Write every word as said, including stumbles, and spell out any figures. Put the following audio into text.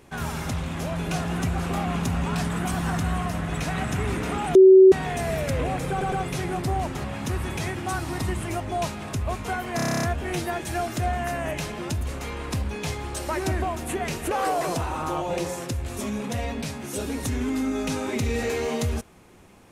Boys, two men, serving two years.